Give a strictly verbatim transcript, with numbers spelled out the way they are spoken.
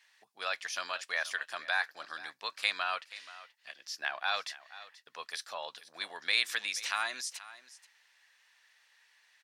We liked her so much, we asked her to come back when her new book came out, and it's now out. The book is called We Were Made for These Times.